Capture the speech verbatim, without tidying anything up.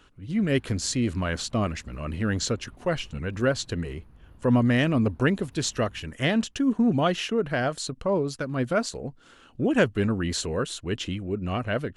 You may conceive my astonishment on hearing such a question addressed to me from a man on the brink of destruction, and to whom I should have supposed that my vessel would have been a resource which he would not have